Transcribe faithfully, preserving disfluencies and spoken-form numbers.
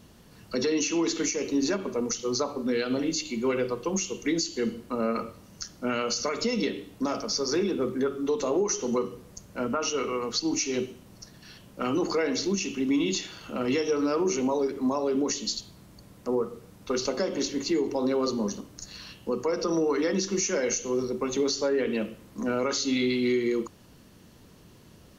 Хотя ничего исключать нельзя, потому что западные аналитики говорят о том, что, в принципе, стратегии НАТО созрели до того, чтобы даже в случае, ну, в крайнем случае, применить ядерное оружие малой, малой мощности. Вот. То есть такая перспектива вполне возможна. Вот, поэтому я не исключаю, что вот это противостояние России и